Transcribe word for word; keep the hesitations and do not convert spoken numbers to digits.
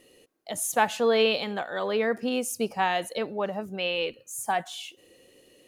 especially in the earlier piece, because it would have made such